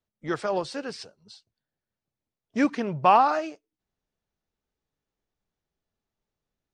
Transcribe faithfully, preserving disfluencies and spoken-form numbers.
your fellow citizens, you can buy